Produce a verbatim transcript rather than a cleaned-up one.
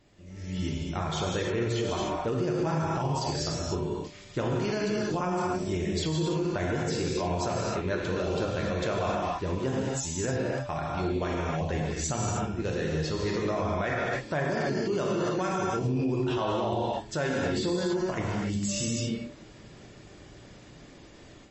啊，相對嚟說話，有啲係關乎當時嘅審判，有啲咧就關乎耶穌基督第一次降生。記唔記得早兩章第九章話有一子咧嚇要為我哋而生，呢、這個就係耶穌基督啦，係咪？但係咧亦都有關乎到末後，就係、是、耶穌咧第二次